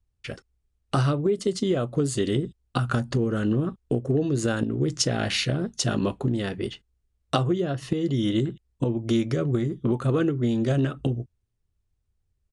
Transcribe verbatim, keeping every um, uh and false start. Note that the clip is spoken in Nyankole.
ahabw'eki eki yakozire akatooranwa okuba omuzaani w'ekyasha kya makumi abiri. Ahu yafeeriire obugiiga bwe bukaba nibwingana obu